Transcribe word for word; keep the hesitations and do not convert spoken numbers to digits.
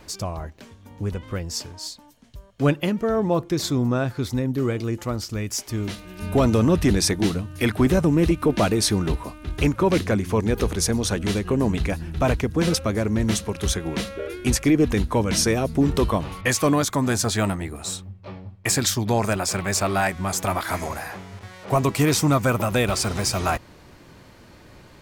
start with a princess. When Emperor Moctezuma, whose name directly translates to Cuando no tienes seguro, el cuidado médico parece un lujo. En Cover California te ofrecemos ayuda económica para que puedas pagar menos por tu seguro. Inscríbete en cover c a punto com. Esto no es condensación, amigos. Es el sudor de la cerveza light más trabajadora. Cuando quieres una verdadera cerveza light.